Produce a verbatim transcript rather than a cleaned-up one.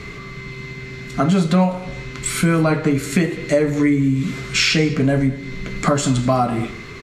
I just don't feel like they fit every shape and every person's body.